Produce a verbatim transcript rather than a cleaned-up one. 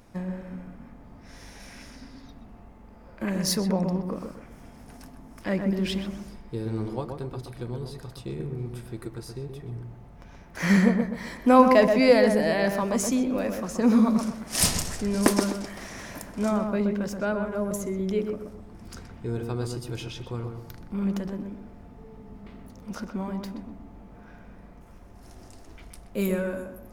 euh, sur Bordeaux, quoi. Avec mes deux chiens. Il y a un endroit que tu aimes particulièrement dans ces quartiers où tu fais que passer tu... Non, au Capu, à la, à la pharmacie, ouais, forcément. Sinon, euh, non, après, j'y passe pas, voilà, c'est l'idée, quoi. Et à la pharmacie, tu vas chercher quoi, alors? Mon méthadone. Mon traitement et tout. Et, euh,